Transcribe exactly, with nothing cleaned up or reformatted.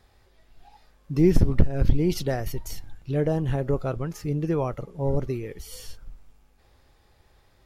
These would have leached acids, lead and hydrocarbons into the water over the years.